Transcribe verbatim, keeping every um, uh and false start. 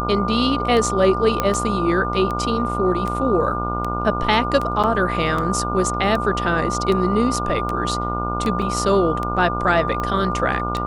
Indeed, as lately as the year eighteen forty-four, a pack of otter hounds was advertised in the newspapers to be sold by private contract.